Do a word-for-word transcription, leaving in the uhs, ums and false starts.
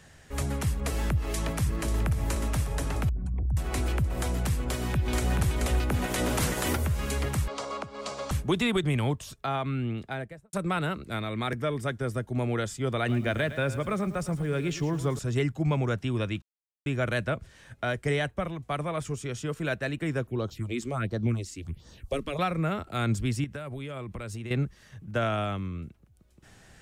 vuit i divuit minuts. Um, aquesta setmana, en el marc dels actes de commemoració de l'any Garreta, es va presentar a Sant Feliu de Guíxols el segell commemoratiu dedicat a Garreta, eh, creat per part de l'Associació Filatèlica i de Col·leccionisme en aquest municipi. Per parlar-ne, ens visita avui el president de...